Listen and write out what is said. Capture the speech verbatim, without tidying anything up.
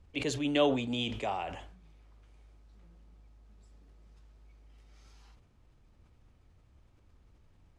because we know we need God.